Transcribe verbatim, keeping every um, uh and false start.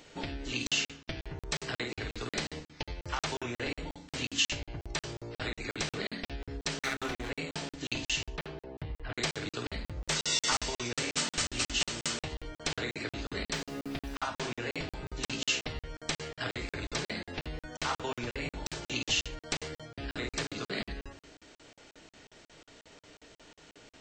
Glitch. Avete capito bene? Aboliremo glitch. Avete capito bene? Aboliremo glitch. Avete capito bene? Aboliremo glitch. Avete capito bene? Aboliremo glitch. Avete capito bene? Aboliremo glitch. Avete capito bene?